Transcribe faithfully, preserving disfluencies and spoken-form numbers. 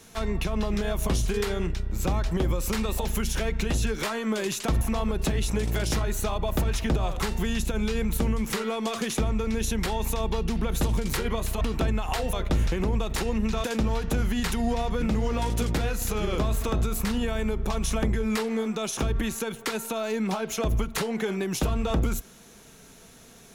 Kann man mehr verstehen. Sag mir, was sind das auch für schreckliche Reime? Ich dachte, Name Technik wär scheiße, aber falsch gedacht. Guck, wie ich dein Leben zu nem Thriller mach. Ich lande nicht in Bronze, aber du bleibst doch in Silberstar. Und deine Auftrag in hundert Runden da. Denn Leute wie du haben nur laute Bässe. Bastard ist nie eine Punchline gelungen. Da schreib ich selbst besser im Halbschlaf betrunken. Im Standard bist